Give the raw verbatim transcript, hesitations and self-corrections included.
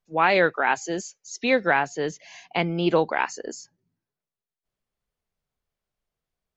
wiregrasses, speargrasses, and needlegrasses.